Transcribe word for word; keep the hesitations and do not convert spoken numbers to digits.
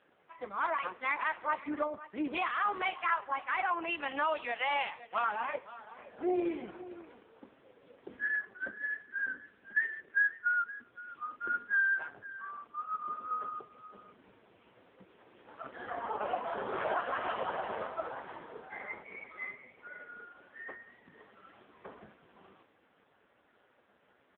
All right, sir. Act like you don't see me. Yeah, I'll make out like I don't even know you're there. All right. Please.